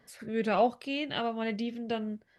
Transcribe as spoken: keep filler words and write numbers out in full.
Das würde auch gehen, aber Malediven dann